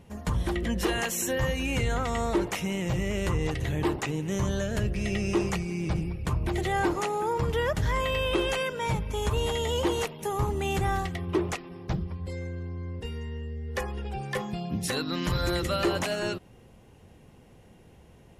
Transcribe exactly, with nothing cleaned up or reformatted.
जैसे ये आँखें धड़कने लगी, रहूं उम्र भर मैं तेरी तू मेरा। जब मैं बादल